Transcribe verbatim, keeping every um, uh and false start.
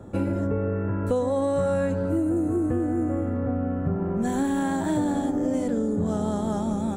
For you, my little one.